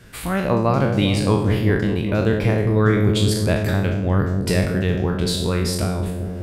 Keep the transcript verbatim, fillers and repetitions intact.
Find a lot of these over here in the other category, which is that kind of more decorative or display style